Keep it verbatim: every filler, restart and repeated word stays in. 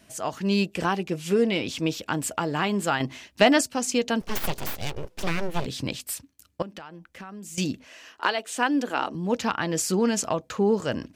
Auch nie, gerade gewöhne ich mich ans Alleinsein. Wenn es passiert, dann passiert es eben. Planen will ich nichts. Und dann kam sie. Alexandra, Mutter eines Sohnes, Autorin.